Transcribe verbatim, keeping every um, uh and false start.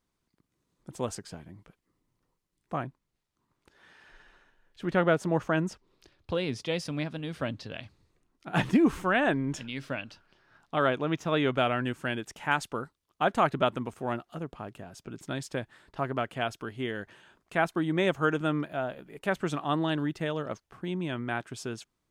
That's less exciting, but fine. Should we talk about some more friends? Please, Jason, we have a new friend today. A new friend? A new friend. All right, let me tell you about our new friend. It's Casper. I've talked about them before on other podcasts, but it's nice to talk about Casper here. Casper, you may have heard of them. Uh, Casper is an online retailer of premium mattresses